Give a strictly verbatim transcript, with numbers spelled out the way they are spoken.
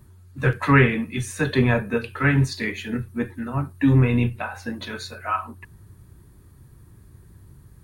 The train is sitting at the train station with not too many passengers around.